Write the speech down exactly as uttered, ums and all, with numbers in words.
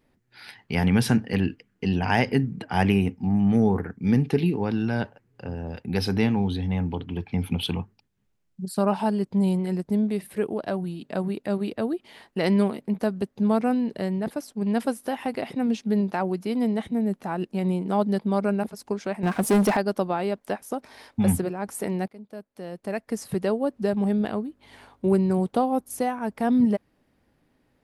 يعني مثلا ال- العائد عليه مور منتلي ولا آه، جسديا وذهنيا برضو الاتنين في نفس الوقت؟ بصراحة الاتنين الاتنين بيفرقوا قوي قوي قوي قوي. لأنه انت بتمرن النفس، والنفس ده حاجة احنا مش بنتعودين ان احنا نتعل... يعني نقعد نتمرن نفس كل شوية. احنا حاسين دي حاجة طبيعية بتحصل، بس مم. بالعكس انك انت ت- تركز في دوت ده مهم قوي. وانه تقعد ساعة كاملة